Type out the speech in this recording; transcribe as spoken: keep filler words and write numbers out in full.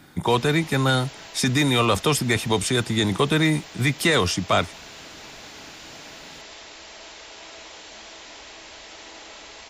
γενικότερη και να συντείνει όλο αυτό στην καχυποψία τη γενικότερη. Δικαίως υπάρχει.